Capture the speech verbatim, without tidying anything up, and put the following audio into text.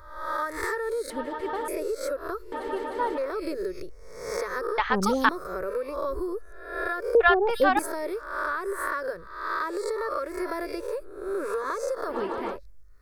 ଅନ୍ଧାରରେ ଝୁଲୁଥିବା ସେହି ଛୋଟ ଫିକା ନୀଳ ବିନ୍ଦୁଟି ଯାହାକୁ ଆମ ଘର ବୋଲି କହୁ, ପ୍ରତି ବିଷୟରେ କାର୍ଲ ସାଗନ୍ ଆଲୋଚନା କରୁଥିବାର ଦେଖି ରୋମାଞ୍ଚିତ ହୋଇଥାଏ।